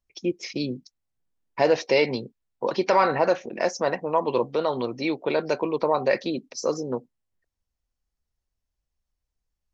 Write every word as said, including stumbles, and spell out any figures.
اكيد في هدف تاني. واكيد طبعا الهدف الاسمى ان احنا نعبد ربنا ونرضيه والكلام ده كله، طبعا ده اكيد، بس قصدي انه